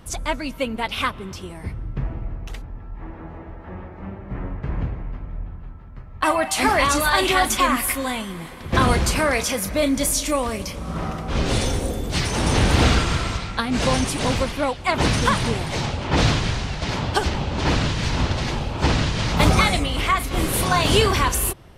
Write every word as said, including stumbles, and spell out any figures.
It's everything that happened here. Our turret is under attack. Slain. Our turret has been destroyed. I'm going to overthrow everything here. An enemy has been slain. You have